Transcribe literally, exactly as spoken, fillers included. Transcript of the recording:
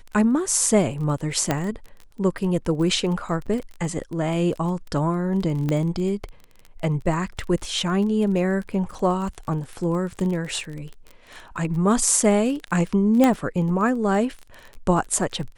"I must say," Mother said, looking at the wishing carpet as it lay all darned and mended and backed with shiny American cloth on the floor of the nursery, "I must say I've never in my life bought such a